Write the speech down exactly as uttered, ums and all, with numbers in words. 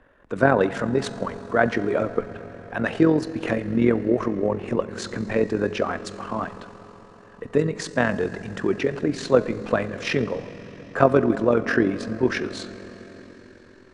The valley from this point gradually opened, and the hills became mere water-worn hillocks compared to the giants behind. It then expanded into a gently sloping plain of shingle, covered with low trees and bushes.